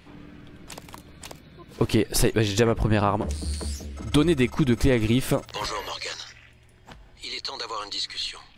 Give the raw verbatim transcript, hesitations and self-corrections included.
Ok, ça y est, bah, j'ai déjà ma première arme. Donner des coups de clé à griffe. Bonjour Morgan. Il est temps d'avoir une discussion.